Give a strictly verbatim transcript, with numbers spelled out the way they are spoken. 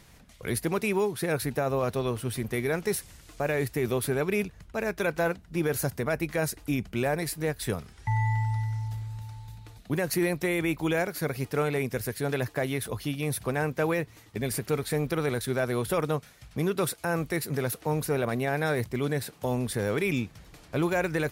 Por este motivo, se ha citado a todos sus integrantes para este doce de abril para tratar diversas temáticas y planes de acción. Un accidente vehicular se registró en la intersección de las calles O'Higgins con Antawer en el sector centro de la ciudad de Osorno, minutos antes de las once de la mañana de este lunes once de abril. Al lugar de la